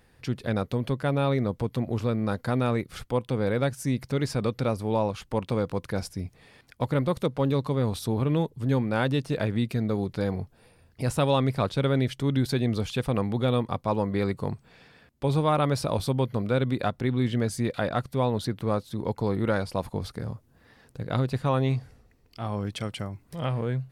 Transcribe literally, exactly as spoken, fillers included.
čuť aj na tomto kanáli, no potom už len na kanáli v športovej redakcii, ktorý sa doteraz volal Športové podcasty. Okrem tohto pondelkového súhrnu v ňom nájdete aj víkendovú tému. Ja sa volám Michal Červený, v štúdiu sedím so Štefanom Buganom a Pavlom Bielikom. Pozhovárame sa o sobotnom derby a priblížime si aj aktuálnu situáciu okolo Juraja Slavkovského. Tak ahojte chalani. Ahoj, čau čau. Ahoj.